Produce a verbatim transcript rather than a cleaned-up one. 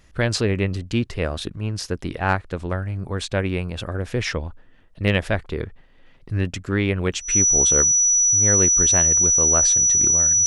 Translated into details, it means that the act of learning or studying is artificial and ineffective in the degree in which pupils are merely presented with a lesson to be learned.